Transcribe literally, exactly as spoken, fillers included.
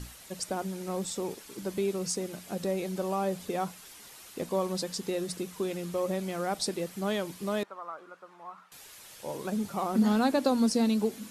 Tänne noussut The Beatlesin A Day in the Life ja, ja kolmoseksi tietysti Queenin Bohemian Rhapsody, että noi, noi tavallaan yllätä mua ollenkaan. Ne on aika tommosia niinku